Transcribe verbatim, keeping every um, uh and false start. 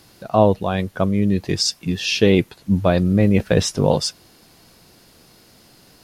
The outlying communities is shaped by many festivals.